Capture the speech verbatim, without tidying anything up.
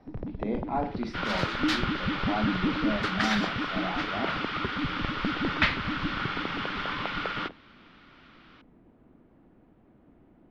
altri storici, quali Giosuè, Nana e Saraia,